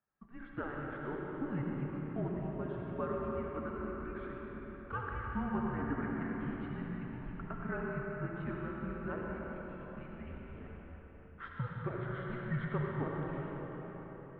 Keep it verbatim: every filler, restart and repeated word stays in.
Утверждает, что вы способны большие пороги подобных происшествий. Как рисованная добросердечность, дневник окрасится чернотой зависти и презрения. Что скажешь, не слишком сладкий?